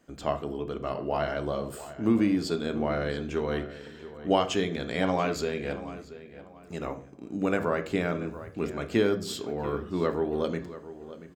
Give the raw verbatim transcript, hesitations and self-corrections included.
and talk a little bit about why I love movies and, and why I enjoy watching and analyzing and, you know, whenever I can with my kids or whoever will let me